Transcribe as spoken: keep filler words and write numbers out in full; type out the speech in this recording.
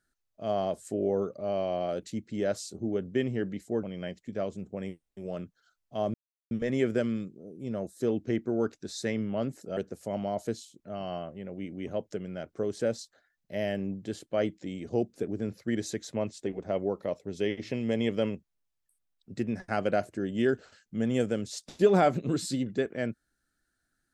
uh, for uh, T P S who had been here before twenty-ninth, two thousand twenty-one. Um, many of them, you know, filled paperwork the same month uh, at the F O M office. Uh, you know, we we helped them in that process. And despite the hope that within three to six months they would have work authorization, many of them didn't have it after a year. Many of them still haven't received it. And